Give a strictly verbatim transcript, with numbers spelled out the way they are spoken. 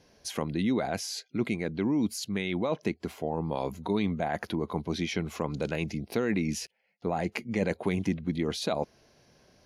from the U S, looking at the roots may well take the form of going back to a composition from the nineteen thirties, like Get Acquainted with Yourself.